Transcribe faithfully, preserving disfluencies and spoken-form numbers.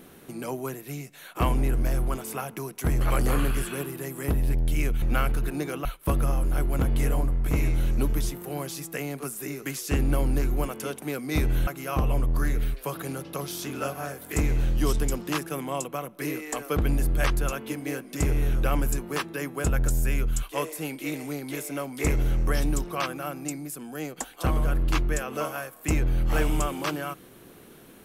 You know what it is. I don't need a man when I slide, do a drill. My young niggas ready, they ready to kill. Nah, I cook a nigga like fuck all night when I get on the pill. New bitch, she foreign, she stay in Brazil. Be shitting on nigga when I touch me a meal. Like y'all on the grill. Fucking her throat, she love how it feel. You'll think I'm dead cause I'm all about a bill. I'm flipping this pack till I get me a deal. Diamonds it wet, they wet like a seal. Whole team eating, we ain't missing no meal. Brand new car and I need me some rim. Chopper got a kickback, I love how it feel. Play with my money, I